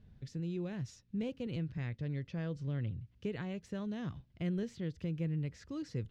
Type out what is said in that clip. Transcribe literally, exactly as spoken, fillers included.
in the U S. Make an impact on your child's learning. Get I X L now, and listeners can get an exclusive